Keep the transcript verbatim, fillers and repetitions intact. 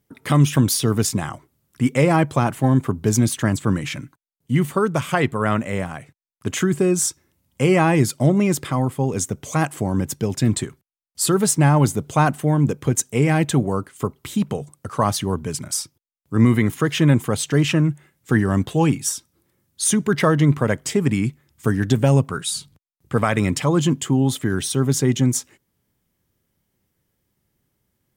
comes from ServiceNow, the A I platform for business transformation. You've heard the hype around A I. The truth is, A I is only as powerful as the platform it's built into. ServiceNow is the platform that puts A I to work for people across your business, removing friction and frustration for your employees, supercharging productivity for your developers, providing intelligent tools for your service agents,